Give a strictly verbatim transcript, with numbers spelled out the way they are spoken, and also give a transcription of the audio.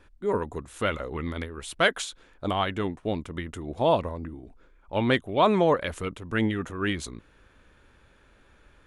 You're a good fellow in many respects, and I don't want to be too hard on you. I'll make one more effort to bring you to reason.